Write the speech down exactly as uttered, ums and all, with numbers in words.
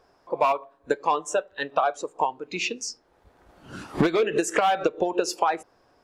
About the concept and types of competitions. We're going to describe the Porter's five